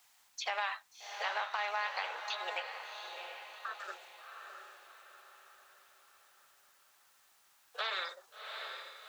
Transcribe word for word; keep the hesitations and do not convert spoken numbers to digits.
ใช่เปล่า? แล้วก็ค่อยว่ากันอีกทีหนึ่ง อืม อืม